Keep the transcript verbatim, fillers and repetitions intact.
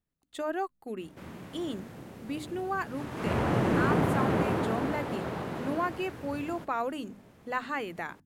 ᱪᱚᱨᱚᱠ ᱠᱩᱲᱤ, ᱤᱧ ᱵᱤᱥᱱᱩᱣᱟᱜ ᱨᱩᱯᱛᱮ ᱟᱢ ᱥᱟᱶᱛᱮ ᱡᱚᱢ ᱞᱟᱹᱜᱤᱫ ᱱᱚᱶᱟ ᱜᱮ ᱯᱳᱭᱞᱳ ᱯᱟᱹᱣᱲᱤᱧ ᱞᱟᱦᱟ ᱮᱫᱟ ᱾